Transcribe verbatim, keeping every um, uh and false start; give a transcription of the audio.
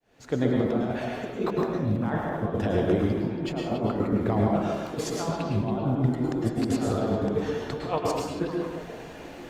करने के बाद एक नाटक होता है गाँव